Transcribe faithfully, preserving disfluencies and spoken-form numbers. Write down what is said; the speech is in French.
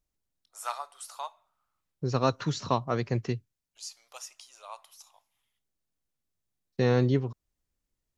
Zarathustra? Zarathustra, avec un T. Je sais même pas c'est qui Zarathustra. C'est un livre